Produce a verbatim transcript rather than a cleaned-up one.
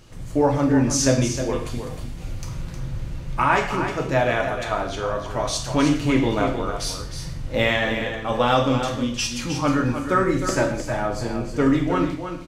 four hundred seventy-four people. I can put that advertiser across twenty cable networks and allow them to reach two hundred thirty-seven thousand thirty-one